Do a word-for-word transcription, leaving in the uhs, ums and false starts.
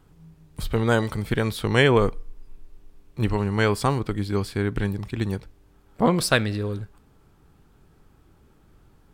Вспоминаем конференцию Мейла. Не помню, Мейл сам в итоге сделал себе ребрендинг или нет? По-моему, сами делали.